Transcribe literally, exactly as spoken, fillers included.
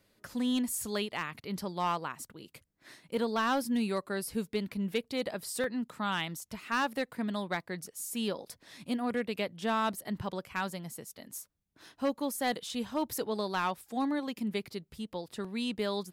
Clean Slate Act into law last week. It allows New Yorkers who've been convicted of certain crimes to have their criminal records sealed in order to get jobs and public housing assistance. Hochul said she hopes it will allow formerly convicted people to rebuild